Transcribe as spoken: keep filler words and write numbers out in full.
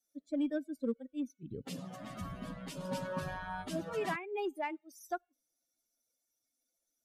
तो चलिए दोस्तों शुरू करते हैं इस वीडियो को। दोस्तों ईरान ने इजराइल को सख्त